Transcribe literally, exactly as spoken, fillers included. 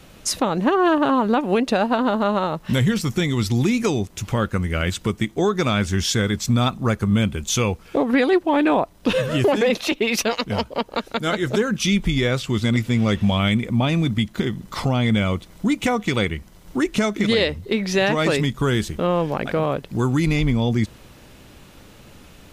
It's fun. Ha, ha, ha. I love winter. Ha, ha, ha, ha. Now, here's the thing. It was legal to park on the ice, but the organizers said it's not recommended. So, oh, really? Why not? You think? I mean, geez. Yeah. Now, if their G P S was anything like mine, mine would be crying out, recalculating. Recalculating. Yeah, exactly. Drives me crazy. Oh, my God. I, we're renaming all these